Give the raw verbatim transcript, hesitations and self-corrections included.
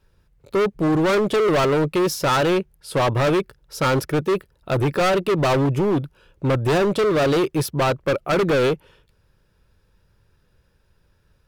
तो पूर्वांचल वालों के सारे स्वाभाविक सांस्कृतिक अधिकार के बावजूद मध्यांचल वाले इस बात पर अड़ गए